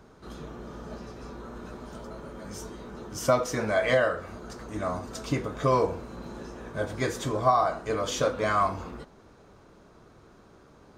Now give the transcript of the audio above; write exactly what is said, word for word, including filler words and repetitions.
It sucks in the air, you know, to keep it cool. And if it gets too hot, it'll shut down.